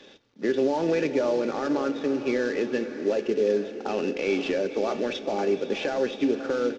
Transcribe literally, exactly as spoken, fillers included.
There's a long way to go, and our monsoon here isn't like it is out in Asia. It's a lot more spotty, but the showers do occur